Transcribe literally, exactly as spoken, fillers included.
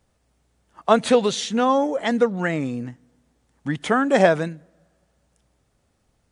until the snow and the rain return to heaven